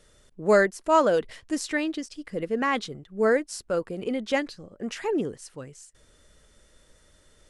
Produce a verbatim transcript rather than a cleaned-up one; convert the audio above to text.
Words followed, the strangest he could have imagined, words spoken in a gentle and tremulous voice.